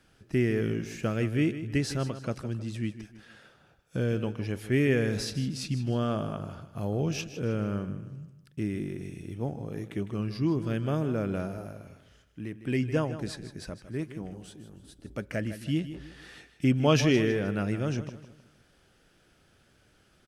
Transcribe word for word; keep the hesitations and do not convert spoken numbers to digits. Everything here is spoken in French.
Euh, je suis arrivé décembre quatre-vingt-dix-huit. Euh, donc j'ai fait euh, six, six mois à Auch. Euh, et, et bon, et qu'on joue vraiment la, la, les playdowns, que, que ça s'appelait, qu'on ne s'était pas qualifié. Et moi, j'ai, en arrivant, je